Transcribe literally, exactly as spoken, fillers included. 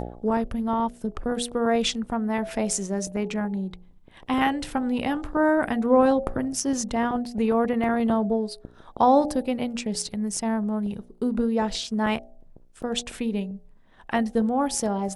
wiping off the perspiration from their faces as they journeyed. And from the emperor and royal princes down to the ordinary nobles, all took an interest in the ceremony of Ubuyashinae, first feeding, and the more so as